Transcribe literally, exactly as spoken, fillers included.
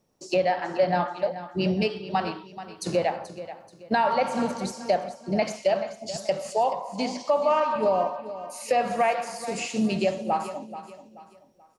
together and then now, you know, we make money together. Now let's move to step, the next step, step four, discover your favorite social media platform.